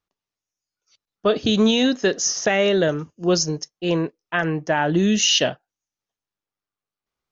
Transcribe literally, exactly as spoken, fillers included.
But he knew that Salem wasn't in Andalusia.